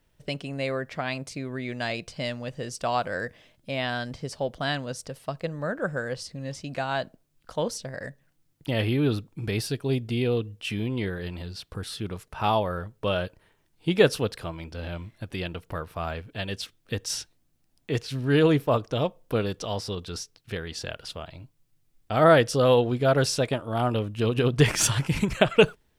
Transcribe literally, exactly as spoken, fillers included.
thinking they were trying to reunite him with his daughter, and his whole plan was to fucking murder her as soon as he got close to her. Yeah, he was basically Dio Junior in his pursuit of power, but he gets what's coming to him at the end of part five, and it's it's it's really fucked up, but it's also just very satisfying. All right, so we got our second round of JoJo dick sucking out of